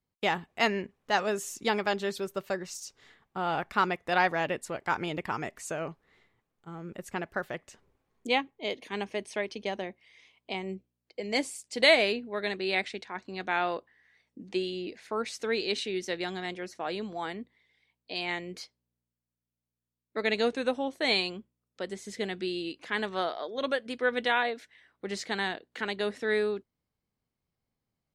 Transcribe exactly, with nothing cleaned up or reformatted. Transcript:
Yeah, and that was Young Avengers was the first uh, comic that I read. It's what got me into comics, so um, it's kind of perfect. Yeah, it kind of fits right together. And in this, today, we're going to be actually talking about the first three issues of Young Avengers Volume one, and we're going to go through the whole thing, but this is going to be kind of a, a little bit deeper of a dive. We're just going to kind of go through